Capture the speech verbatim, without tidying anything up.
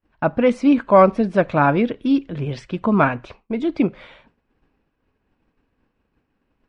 a pre svih koncert za klavir i lirski komadi. Međutim,